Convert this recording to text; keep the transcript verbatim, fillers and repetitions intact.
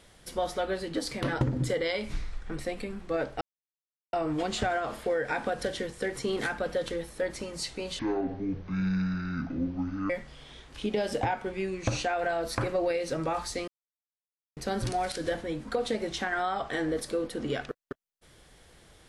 Baseball Sluggers. It just came out today, I'm thinking, but um, one shout out for iPod Toucher thirteen. iPod Toucher thirteen screenshot will be over here. He does app reviews, shout outs, giveaways, unboxing, tons more. So definitely go check his channel out, and let's go to the app.